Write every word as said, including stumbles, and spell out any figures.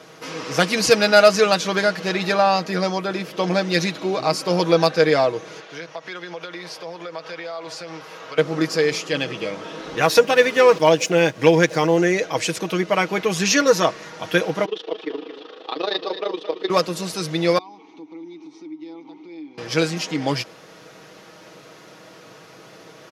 Zatím jsem nenarazil na člověka, který dělá tyhle modely v tomhle měřítku a z tohohle materiálu. Protože papírové modely z tohohle materiálu jsem v republice ještě neviděl. Já jsem tady viděl válečné dlouhé kanony a všechno to vypadá jako je to z železa. A to je opravdu z papíru. Ano, je to opravdu z papíru a to, co jste zmiňoval, to první, co jste viděl, tak to je železniční mož.